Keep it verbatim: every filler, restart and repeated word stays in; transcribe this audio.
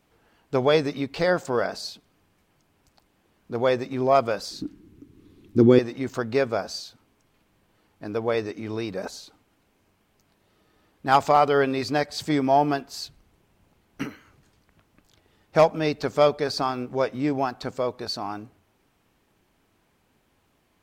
the way that you care for us, the way that you love us, the way that you forgive us, and the way that you lead us. Now, Father, in these next few moments, help me to focus on what you want to focus on.